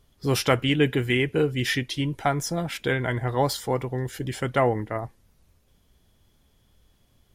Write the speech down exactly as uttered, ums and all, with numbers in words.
So stabile Gewebe wie Chitinpanzer stellen eine Herausforderung für die Verdauung dar.